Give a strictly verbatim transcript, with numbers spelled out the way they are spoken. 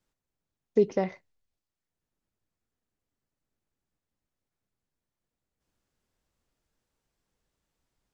c'est clair.